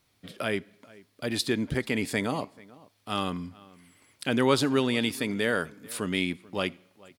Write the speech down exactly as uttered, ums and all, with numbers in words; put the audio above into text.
I, I just didn't pick anything up. Um, and there wasn't really anything there for me, like